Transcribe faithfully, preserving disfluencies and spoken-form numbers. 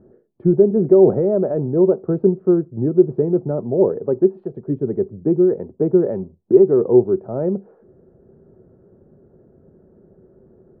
to then just go ham and mill that person for nearly the same, if not more. Like, this is just a creature that gets bigger and bigger and bigger over time.